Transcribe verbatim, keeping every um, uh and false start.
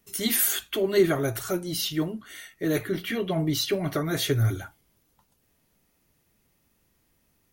Collectif tourné vers la tradition et la culture d'ambition internationale.